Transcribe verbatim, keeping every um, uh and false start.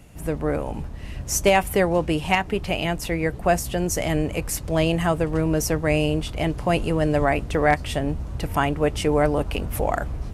the room. Staff there will be happy to answer your questions and explain how the room is arranged and point you in the right direction to find what you are looking for.